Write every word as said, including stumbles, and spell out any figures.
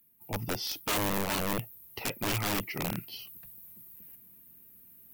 of the spiral technihedrons.